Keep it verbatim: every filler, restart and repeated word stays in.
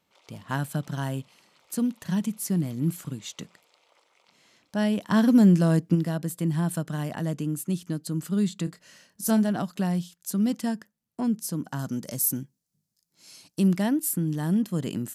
der Haferbrei, zum traditionellen Frühstück. Bei armen Leuten gab es den Haferbrei allerdings nicht nur zum Frühstück, sondern auch gleich zum Mittag und zum Abendessen. Im ganzen Land wurde im